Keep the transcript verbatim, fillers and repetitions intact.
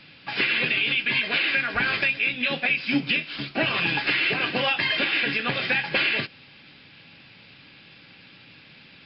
With the itty bitty waist and a round thing in your face, you get sprung. Wanna pull up, cause you know that that